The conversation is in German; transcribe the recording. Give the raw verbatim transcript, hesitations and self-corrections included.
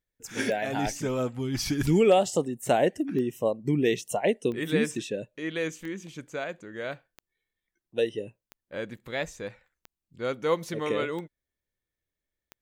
Jetzt muss ich einhaken. So ein Bullshit. Du lässt dir die Zeitung liefern. Du liest Zeitung, ich physische. Lese, ich lese physische Zeitung, ja. Welche? Äh, die Presse. Da, da haben sie okay. mal um...